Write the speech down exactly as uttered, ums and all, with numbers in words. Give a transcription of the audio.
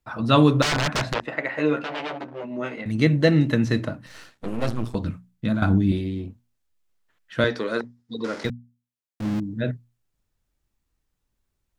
هزود بقى معاك عشان في حاجة حلوة كده جدا مه- يعني جدا انت نسيتها. بمناسبة الخضرة، يا لهوي، شوية رقاق خضرة كده بجد.